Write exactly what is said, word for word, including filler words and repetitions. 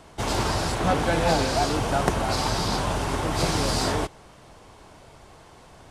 Not gonna have it.